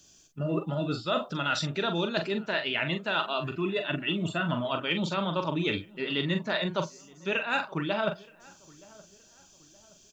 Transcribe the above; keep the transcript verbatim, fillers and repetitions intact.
ما هو ما هو بالظبط، ما انا عشان كده بقول لك انت يعني انت بتقول لي أربعين مساهمه، ما هو أربعين مساهمه ده طبيعي، لان انت انت في فرقه كلها.